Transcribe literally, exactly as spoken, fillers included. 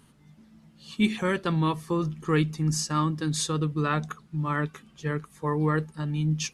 He heard a muffled grating sound and saw the black mark jerk forward an inch or more.